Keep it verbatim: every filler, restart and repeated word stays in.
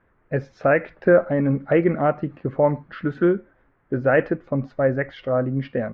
Es zeigte einen eigenartig geformten Schlüssel, beseitet von zwei sechsstrahligen Sternen.